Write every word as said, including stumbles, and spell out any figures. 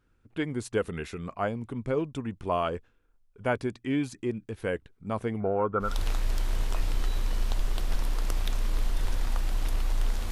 Accepting this definition, I am compelled to reply that it is, in effect, nothing more than an